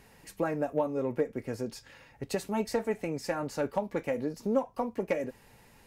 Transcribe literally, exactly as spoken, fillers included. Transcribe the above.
Explain that one little bit because it's it just makes everything sound so complicated. It's not complicated.